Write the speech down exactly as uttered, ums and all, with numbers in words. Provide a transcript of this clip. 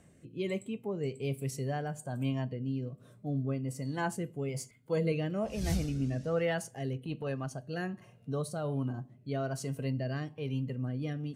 Y el equipo de F C Dallas también ha tenido un buen desenlace, pues, pues le ganó en las eliminatorias al equipo de Mazatlán dos a uno, y ahora se enfrentarán el Inter Miami